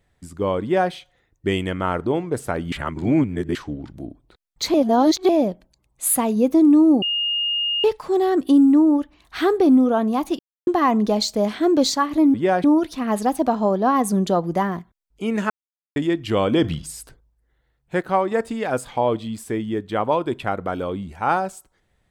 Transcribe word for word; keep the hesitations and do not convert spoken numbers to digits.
ایزگاریش بین مردم به سید شمرون نشور بود. چه جالب، سید نور. فکر کنم این نور هم به نورانیت ایشون برمیگشته، هم به شهر نور که حضرت بهاءالله از اونجا بودن. این هم یه جالبی است. حکایتی از حاجی سید جواد کربلایی هست